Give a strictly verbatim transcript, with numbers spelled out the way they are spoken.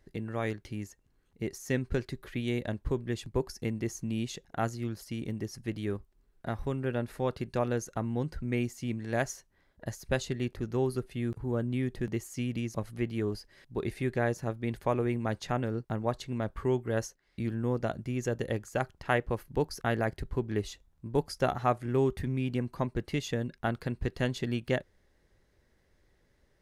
in royalties. It's simple to create and publish books in this niche, as you'll see in this video. one hundred forty dollars a month may seem less, especially to those of you who are new to this series of videos, but if you guys have been following my channel and watching my progress, you'll know that these are the exact type of books I like to publish. Books that have low to medium competition and can potentially get